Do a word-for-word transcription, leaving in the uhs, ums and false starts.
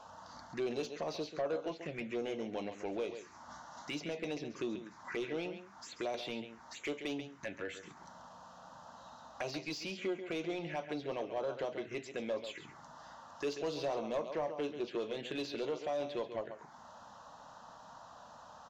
During this process, particles can be donated in wonderful ways. These mechanisms include cratering, splashing, stripping, and bursting. As you can see here, cratering happens when a water droplet hits the melt stream. This forces out a melt droplet which will eventually solidify into a particle.